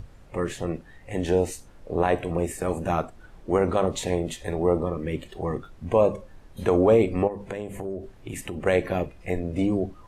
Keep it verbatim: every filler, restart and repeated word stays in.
person and just lie to myself that we're gonna change and we're gonna make it work. But the way more painful is to break up and deal